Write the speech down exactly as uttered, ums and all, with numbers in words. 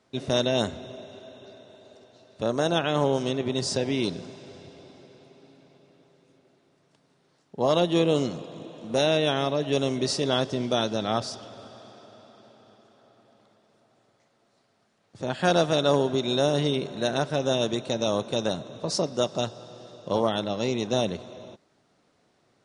الفلاة فمنعه من ابن السبيل. ورجل بايع رجلا بسلعة بعد العصر فحلف له بالله لأخذ بكذا وكذا فصدقه وهو على غير ذلك،